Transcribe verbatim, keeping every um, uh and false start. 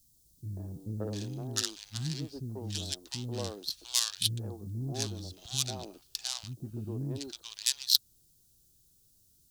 Early nineties music programs flourished. There was more than a talent. You could go to any school.